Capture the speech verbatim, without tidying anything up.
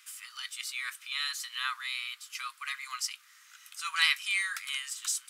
It lets you see your F P S and an outrage, choke, whatever you want to see. So what I have here is just some